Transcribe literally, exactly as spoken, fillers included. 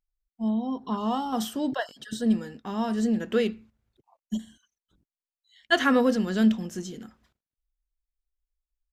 哦哦，苏北就是你们哦，就是你的队，那他们会怎么认同自己呢？